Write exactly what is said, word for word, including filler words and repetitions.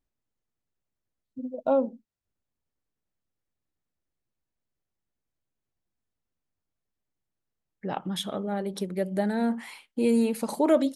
اه. لا، ما شاء الله عليكي بجد، انا يعني فخورة بيكي